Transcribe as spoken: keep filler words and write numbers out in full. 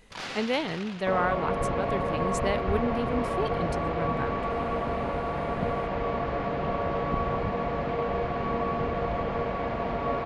And then there are lots of other things that wouldn't even fit into the runabout.